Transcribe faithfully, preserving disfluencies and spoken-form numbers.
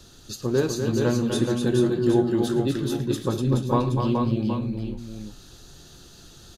Составляется генеральному секретарю его превосходительству господину Пан Ги Муну.